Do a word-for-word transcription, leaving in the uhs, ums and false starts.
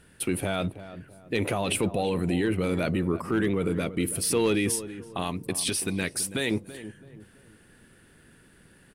we've had in college football over the years, whether that be recruiting, whether that be facilities. Um, it's just the next thing.